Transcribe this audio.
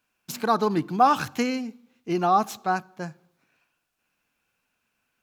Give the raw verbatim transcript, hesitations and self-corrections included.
was gerade um mich gemacht haben, ihn anzubeten.